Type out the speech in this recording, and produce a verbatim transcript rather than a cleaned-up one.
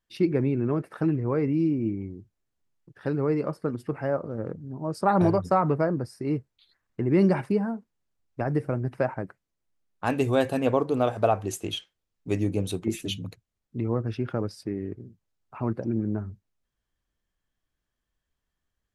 شيء جميل ان هو انت تخلي الهوايه دي، تخلي الهوايه دي اصلا اسلوب حياه. آه، هو الصراحه الموضوع ايوه. صعب فاهم، بس ايه اللي بينجح فيها بيعدي فرنجات في اي حاجه. عندي هوايه تانية برضو، ان انا بحب العب بلاي ستيشن، فيديو جيمز وبلاي ستيشن. ستيشن وكده. دي هوايه فشيخه، بس آه، حاول تقلل منها.